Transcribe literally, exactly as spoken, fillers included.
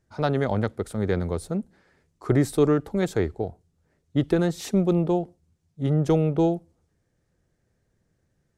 하나님의 언약 백성이 되는 것은 그리스도를 통해서이고, 이때는 신분도 인종도